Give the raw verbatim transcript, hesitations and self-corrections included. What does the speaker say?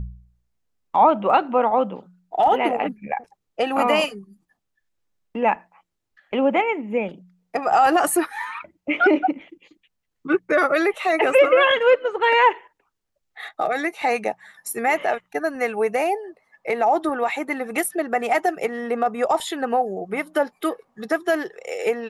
عضو، اكبر عضو. لا عضو. القلب لا. اه الودان. لا، الودان ازاي؟ اه لا صح. بس هقول لك حاجه افرض اصلا. واحد ودنه صغير. هقول لك حاجه، سمعت قبل كده ان الودان العضو الوحيد اللي في جسم البني ادم اللي ما بيقفش نموه، بيفضل تو... بتفضل